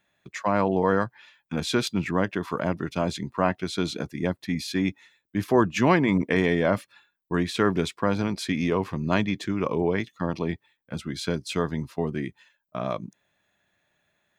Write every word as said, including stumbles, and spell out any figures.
a trial lawyer and assistant director for advertising practices at the F T C before joining A A F, where he served as president, C E O from ninety-two to oh eight, currently, as we said, serving for the um,